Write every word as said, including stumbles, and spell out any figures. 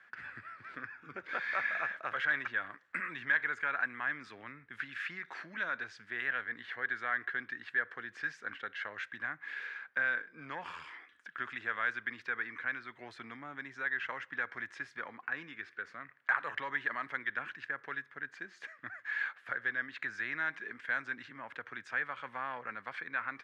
Wahrscheinlich ja. Ich merke das gerade an meinem Sohn, wie viel cooler das wäre, wenn ich heute sagen könnte, ich wäre Polizist anstatt Schauspieler. Äh, noch, glücklicherweise bin ich da bei ihm keine so große Nummer, wenn ich sage, Schauspieler, Polizist wäre um einiges besser. Er hat auch, glaube ich, am Anfang gedacht, ich wäre Polizist, weil wenn er mich gesehen hat im Fernsehen, ich immer auf der Polizeiwache war oder eine Waffe in der Hand,